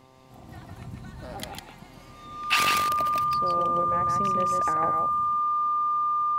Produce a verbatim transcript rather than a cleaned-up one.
So we're maxing this out.